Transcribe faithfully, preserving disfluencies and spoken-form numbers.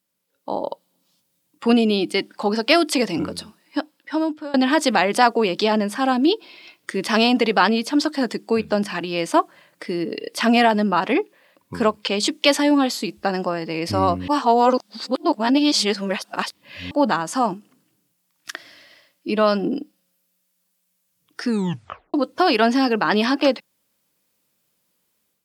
어, 본인이 이제 거기서 깨우치게 된 음. 거죠. 혐, 혐오 표현을 하지 말자고 얘기하는 사람이 그 장애인들이 많이 참석해서 듣고 있던 자리에서 그 장애라는 말을 그렇게 쉽게 사용할 수 있다는 거에 대해서 하고 나서 이런 그부터 이런 생각을 많이 하게